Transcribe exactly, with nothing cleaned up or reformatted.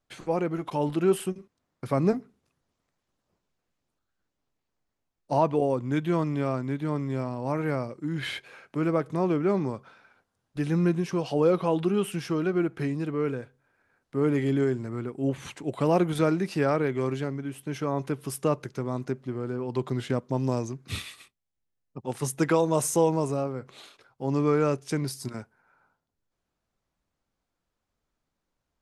Var ya böyle kaldırıyorsun. Efendim? Abi o ne diyorsun ya ne diyorsun ya var ya üf. Böyle bak ne oluyor biliyor musun? Dilimledin şöyle havaya kaldırıyorsun şöyle böyle peynir böyle. Böyle geliyor eline böyle of o kadar güzeldi ki ya, ya göreceğim bir de üstüne şu Antep fıstığı attık tabii Antepli böyle o dokunuşu yapmam lazım. O fıstık olmazsa olmaz abi. Onu böyle atacaksın üstüne.